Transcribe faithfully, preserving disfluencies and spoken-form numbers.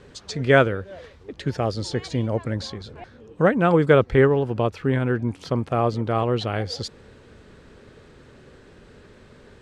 together in two thousand sixteen opening season. Right now we've got a payroll of about three hundred and some thousand dollars. I